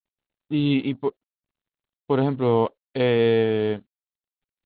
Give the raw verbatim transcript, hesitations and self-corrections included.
Y, y por, por ejemplo, eh,